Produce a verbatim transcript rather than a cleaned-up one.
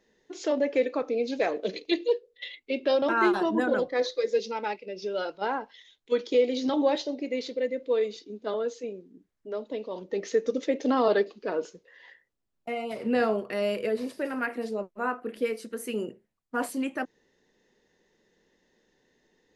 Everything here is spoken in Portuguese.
São daquele copinho de vela. Então não tem Ah, como não, não. colocar as coisas na máquina de lavar, porque eles não gostam que deixe para depois. Então, assim, não tem como. Tem que ser tudo feito na hora aqui em casa. É, não, é, a gente põe na máquina de lavar porque, tipo assim, facilita